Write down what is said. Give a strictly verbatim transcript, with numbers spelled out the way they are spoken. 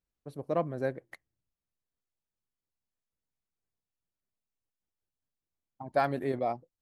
بس بختارها بمزاجك. هتعمل ايه بقى؟